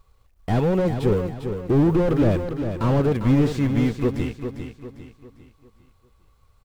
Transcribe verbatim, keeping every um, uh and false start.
এমন একজন উডরল্যান্ড আমাদের বিদেশি বীর প্রতীক।